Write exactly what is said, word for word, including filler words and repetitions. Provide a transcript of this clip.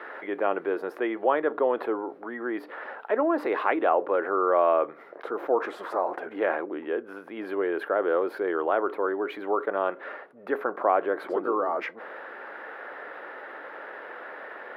get down to business. They wind up going to Riri's, I don't want to say hideout, but her uh, her fortress of solitude. Yeah, it's the easy way to describe it. I would say her laboratory where she's working on different projects. It's a garage.